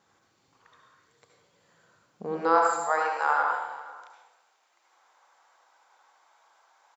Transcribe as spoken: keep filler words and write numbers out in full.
у нас война